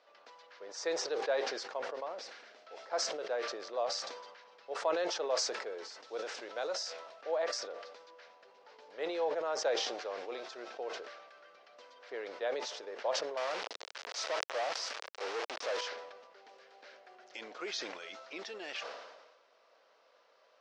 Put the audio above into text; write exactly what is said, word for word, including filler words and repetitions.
When sensitive data is compromised, or customer data is lost, or financial loss occurs, whether through malice or accident. Many organizations are unwilling to report it, fearing damage to their bottom line, stock price, or reputation. Increasingly international.